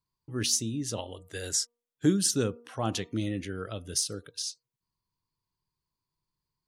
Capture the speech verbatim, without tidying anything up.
oversees all of this? Who's the project manager of the circus?